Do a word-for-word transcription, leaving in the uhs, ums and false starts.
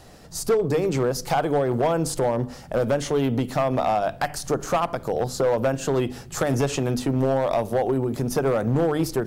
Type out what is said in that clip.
Still dangerous, category one storm, and eventually become uh, extratropical, so eventually transition into more of what we would consider a nor'easter